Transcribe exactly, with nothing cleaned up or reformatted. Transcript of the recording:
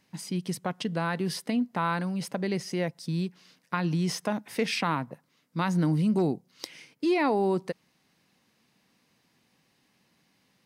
caciques partidários tentaram estabelecer aqui a lista fechada, mas não vingou. E a outra